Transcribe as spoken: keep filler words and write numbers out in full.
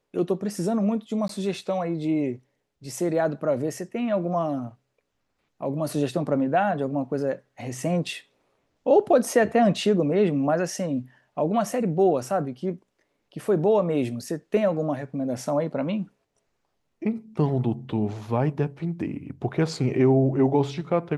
Eu tô precisando muito de uma sugestão aí de, de seriado para ver. Você tem alguma, alguma sugestão para me dar? De alguma coisa recente? Ou pode ser até antigo mesmo, mas assim, alguma série boa, sabe? Que, que foi boa mesmo. Você tem alguma recomendação aí para mim? Então, doutor, vai depender. Porque assim, eu, eu gosto de